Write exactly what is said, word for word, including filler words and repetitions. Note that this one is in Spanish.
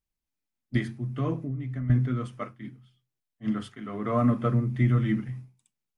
Disputó únicamente dos partidos, en los que logró anotar un tiro libre.